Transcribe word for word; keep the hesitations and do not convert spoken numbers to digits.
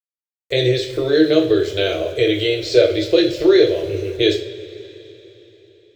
And his career numbers now in a game seven, he's played three of them. Mm-hmm. His